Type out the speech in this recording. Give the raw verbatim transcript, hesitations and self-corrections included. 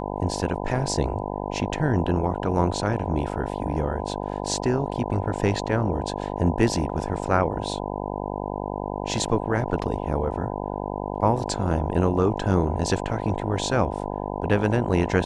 Instead of passing, she turned and walked alongside of me for a few yards, still keeping her face downwards and busied with her flowers. She spoke rapidly, however, all the time in a low tone as if talking to herself, but evidently addressing